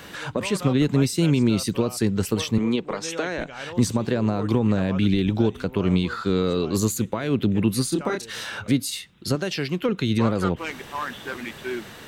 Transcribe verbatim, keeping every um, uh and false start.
Вообще, с многодетными семьями ситуация достаточно непростая, несмотря на огромное обилие льгот, которыми их э, засыпают и будут засыпать. Ведь задача же не только единоразово